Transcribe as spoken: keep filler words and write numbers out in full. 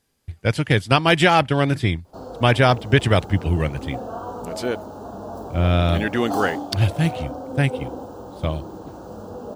That's okay. It's not my job to run the team. It's my job to bitch about the people who run the team. That's it. Uh, and you're doing great. Thank you. Thank you. So,